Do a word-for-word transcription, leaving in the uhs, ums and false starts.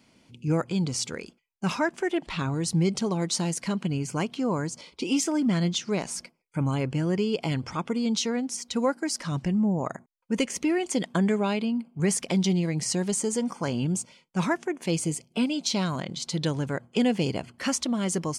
your industry. The Hartford empowers mid to large-size companies like yours to easily manage risk, from liability and property insurance to workers' comp and more. With experience in underwriting, risk engineering services, and claims, The Hartford faces any challenge to deliver innovative, customizable